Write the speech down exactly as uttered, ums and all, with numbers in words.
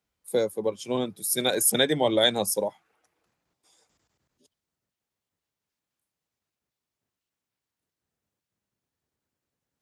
في في برشلونة. انتوا السنة السنة دي مولعينها الصراحة.